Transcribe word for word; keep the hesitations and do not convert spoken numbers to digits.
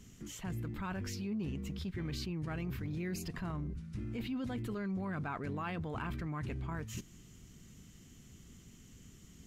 has the products you need to keep your machine running for years to come. If you would like to learn more about reliable aftermarket parts,